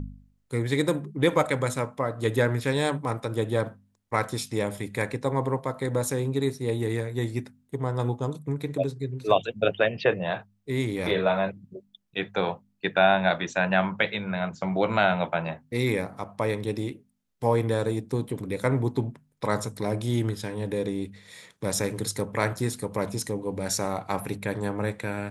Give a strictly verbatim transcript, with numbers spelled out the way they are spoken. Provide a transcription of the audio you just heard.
Kayak bisa kita dia pakai bahasa pra- jajahan misalnya mantan jajahan Prancis di Afrika. Kita ngobrol pakai bahasa Inggris ya ya ya ya gitu. Cuma ngangguk-ngangguk mungkin kita segitu bisa. Lost in translation ya, Iya, kehilangan itu. Kita nggak bisa nyampein dengan sempurna anggapannya. iya. Apa yang jadi poin dari itu cuma dia kan butuh translate lagi misalnya dari bahasa Inggris ke Prancis ke Prancis ke ke bahasa Afrikanya mereka.